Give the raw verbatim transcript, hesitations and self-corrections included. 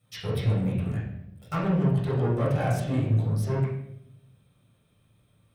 چاکر میدونه. اما نقطه قوت اصلی این کنسپت